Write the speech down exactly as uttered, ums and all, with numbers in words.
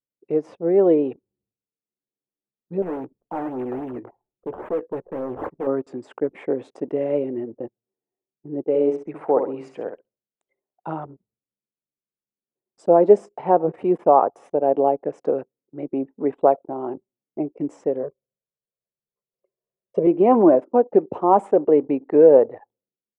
it's really, really all we need to sit with those words and scriptures today and in the in the days before Easter. Um, so I just have a few thoughts that I'd like us to maybe reflect on and consider. To begin with, what could possibly be good